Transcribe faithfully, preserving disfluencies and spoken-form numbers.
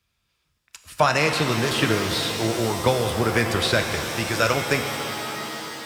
financial initiatives or, or goals would have intersected, because I don't think